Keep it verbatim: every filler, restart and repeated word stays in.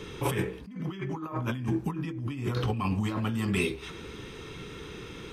fait ni boube bola dalino olde boube ya to mangu ya maliembe